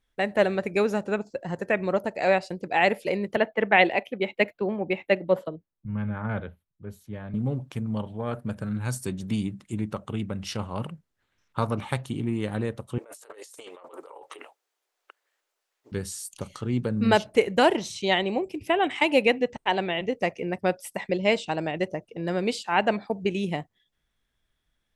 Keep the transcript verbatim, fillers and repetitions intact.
لا انت لما تتجوز هتتعب هتتعب مراتك قوي عشان تبقى عارف، لان تلات ارباع الاكل بيحتاج توم وبيحتاج بصل. ما أنا عارف، بس يعني ممكن مرات مثلا هسه جديد إلي تقريبا شهر، هذا الحكي إلي عليه تقريبا سبع سنين ما بقدر أكله، بس تقريبا ما مش. بتقدرش يعني، ممكن فعلا حاجة جدت على معدتك انك ما بتستحملهاش على معدتك، انما مش عدم حب ليها.